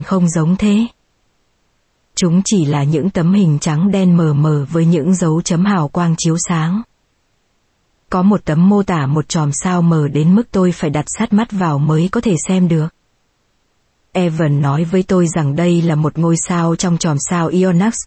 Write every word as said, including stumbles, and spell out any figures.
không giống thế. Chúng chỉ là những tấm hình trắng đen mờ mờ với những dấu chấm hào quang chiếu sáng. Có một tấm mô tả một chòm sao mờ đến mức tôi phải đặt sát mắt vào mới có thể xem được. Evan nói với tôi rằng đây là một ngôi sao trong chòm sao Ionax,